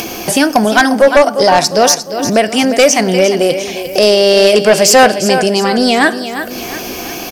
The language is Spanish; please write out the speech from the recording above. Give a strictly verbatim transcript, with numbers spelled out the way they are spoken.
Comulgan un poco las dos vertientes a nivel de eh, el profesor me tiene manía